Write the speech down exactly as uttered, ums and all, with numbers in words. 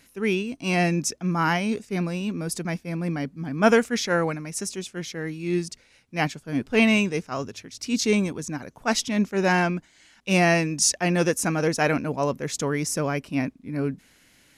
three, and my family, most of my family, my, my mother for sure, one of my sisters for sure, used natural family planning. They followed the church teaching. It was not a question for them. And I know that some others, I don't know all of their stories, so I can't, you know,